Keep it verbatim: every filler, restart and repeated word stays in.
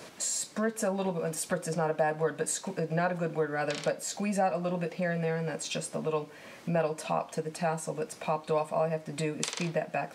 spritz a little bit, and spritz is not a bad word, but not a good word rather, but squeeze out a little bit here and there, and that's just the little metal top to the tassel that's popped off. All I have to do is feed that back